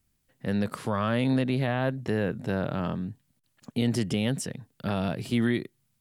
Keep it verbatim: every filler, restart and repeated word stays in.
and the crying that he had, the the um, into dancing. Uh, he re-